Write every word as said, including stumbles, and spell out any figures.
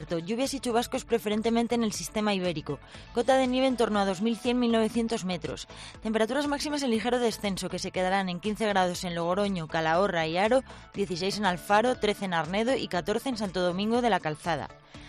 Lluvias y chubascos preferentemente en el sistema ibérico. Cota de nieve en torno a dos mil cien a mil novecientos metros. Temperaturas máximas en ligero descenso que se quedarán en quince grados en Logroño, Calahorra y Haro, dieciséis en Alfaro, trece en Arnedo y catorce en Santo Domingo de la Calzada.